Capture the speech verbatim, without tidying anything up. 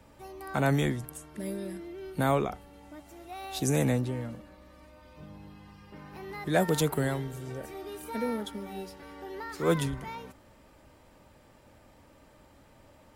And I'm here with Naola. Naola. She's not in Nigeria. You like watching Korean movies, right? I don't watch movies. So what do you do?